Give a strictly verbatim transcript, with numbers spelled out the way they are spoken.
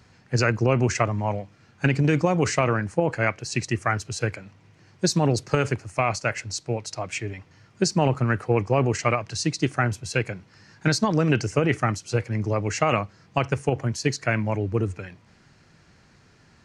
is our global shutter model, and it can do global shutter in four K up to sixty frames per second. This model is perfect for fast action sports type shooting. This model can record global shutter up to sixty frames per second, and it's not limited to thirty frames per second in global shutter like the four point six K model would have been.